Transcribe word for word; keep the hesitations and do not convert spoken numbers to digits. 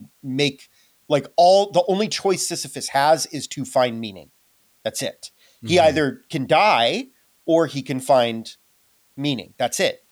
make like all the only choice Sisyphus has is to find meaning. That's it. Mm-hmm. He either can die or he can find meaning. That's it.